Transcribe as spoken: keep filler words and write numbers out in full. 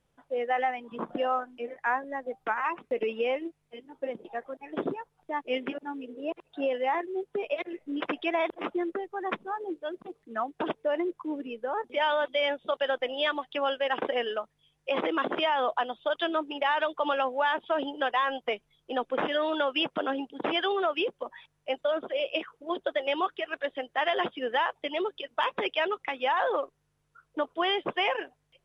Se da la bendición, él habla de paz, pero y él, él no predica con energía. O sea, él dio una homilía que realmente él, ni siquiera él se siente de corazón, entonces no un pastor encubridor. Demasiado denso, pero teníamos que volver a hacerlo. Es demasiado. A nosotros nos miraron como los guasos ignorantes y nos pusieron un obispo, nos impusieron un obispo. Entonces es justo, tenemos que representar a la ciudad, tenemos que, basta de quedarnos callados. No puede ser.